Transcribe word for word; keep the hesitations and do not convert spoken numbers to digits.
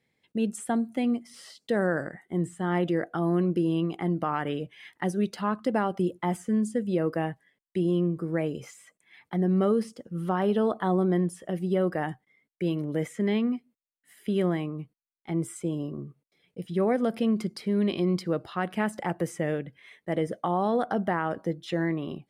Made something stir inside your own being and body as we talked about the essence of yoga being grace and the most vital elements of yoga being listening, feeling, and seeing. If you're looking to tune into a podcast episode that is all about the journey